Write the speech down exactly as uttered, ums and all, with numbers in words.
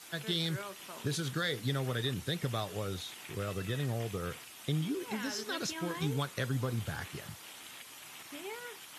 that game. This is great. You know, what I didn't think about was, well, they're getting older. And you, yeah, this is not a sport you want everybody back in. Yeah.